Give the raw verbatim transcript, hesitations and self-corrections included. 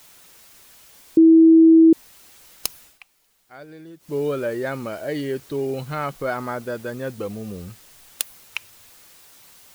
Alilikpowo le yame eye towo hã ƒe amadede nye gbemumu.